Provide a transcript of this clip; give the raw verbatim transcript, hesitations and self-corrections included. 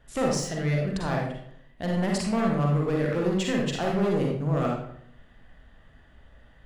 This Henriette retired, and the next morning on her way to early church I waylaid Nora.